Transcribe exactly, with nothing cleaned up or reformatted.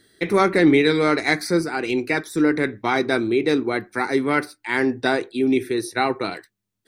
Network and middleware access are encapsulated by the middleware drivers and the Uniface router.